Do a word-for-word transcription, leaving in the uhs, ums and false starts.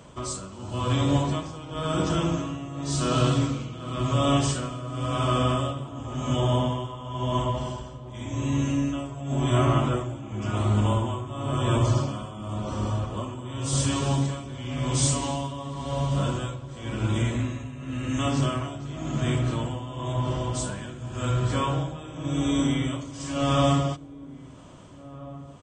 سنقرئك فلا تنسى إلا ما شاء الله إنه يعلم الجهر وما يخفى ونيسرك باليسرى فذكر إن نفعت الذكرى سيذكر من يخشى